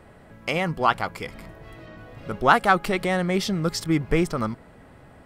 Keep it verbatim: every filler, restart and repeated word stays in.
and Blackout Kick. The Blackout Kick animation looks to be based on the